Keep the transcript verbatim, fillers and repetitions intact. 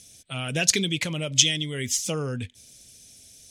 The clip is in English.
Uh, that's going to be coming up January third.